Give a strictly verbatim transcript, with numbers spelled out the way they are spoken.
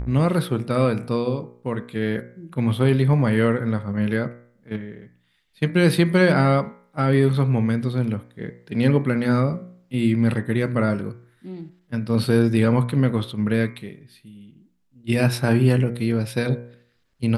No ha resultado del todo porque como soy el hijo mayor en la familia, eh, siempre, siempre ha, ha habido esos momentos en los que tenía algo planeado y me requerían para algo. Mm, Entonces, digamos que me acostumbré a que si ya sabía lo que iba a hacer y no